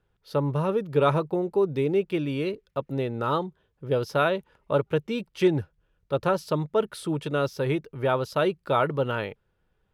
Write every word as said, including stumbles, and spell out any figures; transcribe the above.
संभावित ग्राहकों को देने के लिए अपने नाम, व्यवसाय और प्रतीक चिह्न तथा संपर्क सूचना सहित व्यावसायिक कार्ड बनाएँ।